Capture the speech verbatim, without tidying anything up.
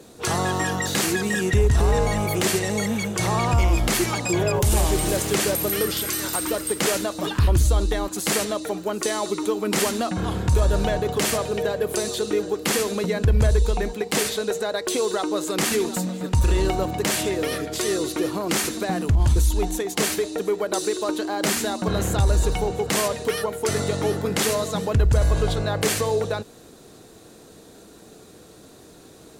Bless the revolution. I got the gun up from sundown to sun up. From one down we going one up. Got a medical problem that eventually would kill me, and the medical implication is that I kill rappers on duty. The thrill of the kill, the chills, the hunts, the battle, the sweet taste of victory when I rip out your Adam's apple and silence your vocal cord. Put one foot in your open jaws. I'm on the revolutionary road.